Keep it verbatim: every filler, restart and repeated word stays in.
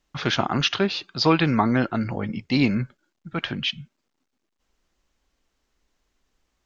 Fischer-Anstrich soll den Mangel an neuen Ideen übertünchen.